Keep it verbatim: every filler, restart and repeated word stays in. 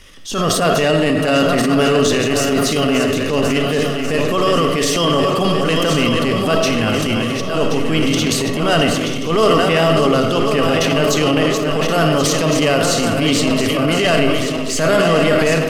Sono state allentate numerose restrizioni anti-Covid per coloro che sono completamente vaccinati. Dopo quindici settimane, coloro che hanno la doppia vaccinazione potranno scambiarsi visite familiari, saranno riaperte